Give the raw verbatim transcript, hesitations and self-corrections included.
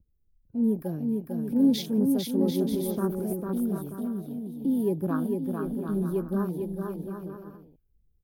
Мигали, книжному сословию приставка «и», и игра, и игра, и игра, и игра.